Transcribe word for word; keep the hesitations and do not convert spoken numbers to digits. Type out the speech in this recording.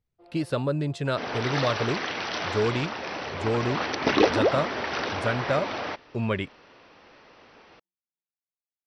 కి సంబంధించిన తెలుగు మాటలు జోడీ, జోడు, జత, జంట, ఉమ్మడి.